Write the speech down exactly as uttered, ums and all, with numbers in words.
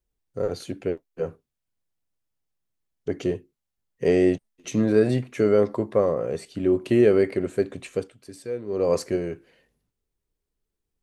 Ah, super. Ok. Et tu nous as dit que tu avais un copain. Est-ce qu'il est OK avec le fait que tu fasses toutes ces scènes ou alors est-ce que...